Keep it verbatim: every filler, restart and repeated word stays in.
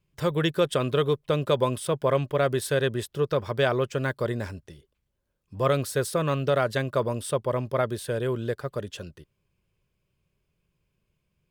ଗ୍ରନ୍ଥଗୁଡ଼ିକ ଚନ୍ଦ୍ରଗୁପ୍ତଙ୍କ ବଂଶପରମ୍ପରା ବିଷୟରେ ବିସ୍ତୃତ ଭାବେ ଆଲୋଚନା କରିନାହାନ୍ତି, ବରଂ ଶେଷ ନନ୍ଦ ରାଜାଙ୍କ ବଂଶପରମ୍ପରା ବିଷୟରେ ଉଲ୍ଲେଖ କରିଛନ୍ତି ।